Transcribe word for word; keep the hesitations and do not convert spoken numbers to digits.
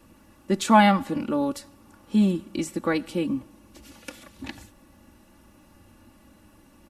the triumphant Lord. He is the great King.